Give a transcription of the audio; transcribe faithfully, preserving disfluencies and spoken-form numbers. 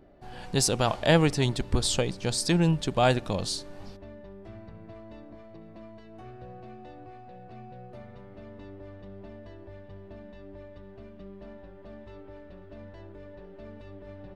There's about everything to persuade your student to buy the course.